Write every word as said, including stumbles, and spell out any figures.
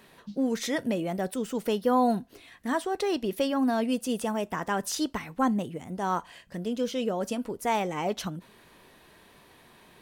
五十美元的住宿费用。然后他说这一笔费用呢，预计将会达到七百万美元的，肯定就是由柬埔寨来承